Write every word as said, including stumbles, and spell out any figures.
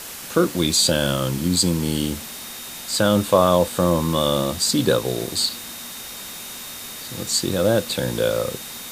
Pertwee sound using the sound file from uh, Sea Devils. So let's see how that turned out.